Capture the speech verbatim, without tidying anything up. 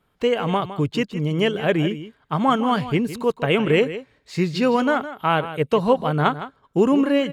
ᱛᱮ ᱟᱢᱟᱜ ᱠᱩᱪᱤᱛ ᱧᱮᱧᱮᱞ ᱟᱹᱨᱤ ᱟᱢᱟᱜ ᱱᱚᱶᱟ ᱦᱤᱸᱥ ᱠᱚ ᱛᱟᱭᱚᱢ ᱨᱮ ᱥᱤᱨᱡᱟᱹᱣ ᱟᱱᱟᱜ ᱟᱨ ᱮᱛᱚᱦᱚᱵ ᱟᱱᱟᱜ ᱩᱨᱩᱢ ᱨᱮ